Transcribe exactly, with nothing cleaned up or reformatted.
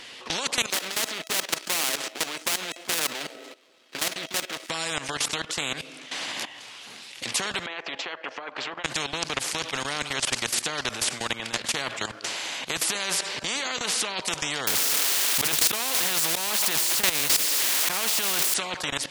Looking at Matthew chapter five, where we find this parable, Matthew chapter five and verse thirteen, and turn to Matthew chapter five, because we're going to do a little bit of flipping around here as we get started this morning in that chapter. It says, "Ye are the salt of the earth, but if salt has lost its taste, how shall its saltiness